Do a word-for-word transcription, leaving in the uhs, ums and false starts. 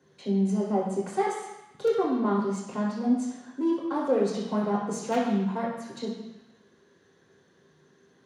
Tunes have had success, keep a modest countenance, leave others to point out the striking parts which have